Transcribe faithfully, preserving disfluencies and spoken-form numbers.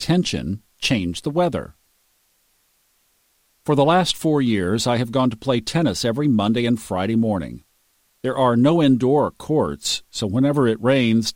tension change the weather. For the last four years, I have gone to play tennis every Monday and Friday morning. There are no indoor courts, so whenever it rains,